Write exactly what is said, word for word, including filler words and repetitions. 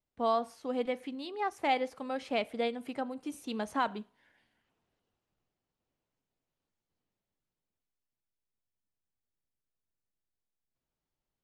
Posso redefinir minhas férias com meu chefe, daí não fica muito em cima, sabe?